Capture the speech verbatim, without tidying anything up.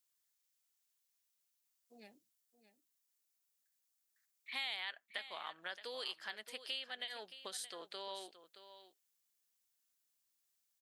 হুম। হ্যাঁ, আর দেখো আমরা তো এখানে থেকেই মানে অভ্যস্ত তো।